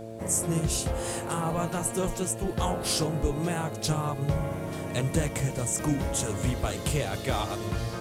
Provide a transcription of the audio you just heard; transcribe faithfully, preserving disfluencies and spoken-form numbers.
nicht, aber das dürftest du auch schon bemerkt haben. Entdecke das Gute wie bei Kehrgarten.